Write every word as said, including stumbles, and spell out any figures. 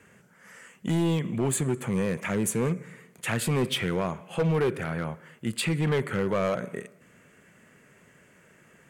이 모습을 통해 다윗은 자신의 죄와 허물에 대하여 이 책임의 결과